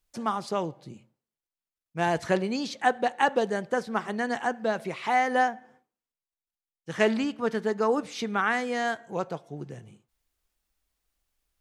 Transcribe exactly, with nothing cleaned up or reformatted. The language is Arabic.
تسمع صوتي. ما تخلينيش أبقى أبدا تسمح أن أنا أبقى في حالة تخليك ما تتجاوبش معايا وتقودني.